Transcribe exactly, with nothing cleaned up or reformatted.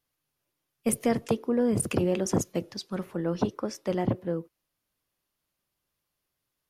Este artículo describe los aspectos morfológicos de la reproducción.